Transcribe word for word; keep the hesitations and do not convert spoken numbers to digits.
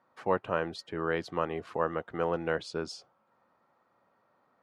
four times to raise money for Macmillan nurses.